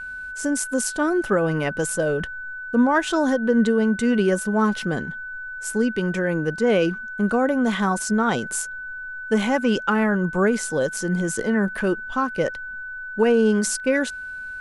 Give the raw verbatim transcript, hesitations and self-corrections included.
Since the stone-throwing episode, the marshal had been doing duty as watchman, sleeping during the day and guarding the house nights, the heavy iron bracelets in his inner coat pocket weighing scarce